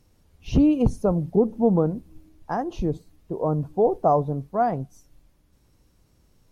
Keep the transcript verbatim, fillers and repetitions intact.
She is some good woman, anxious to earn four thousand francs.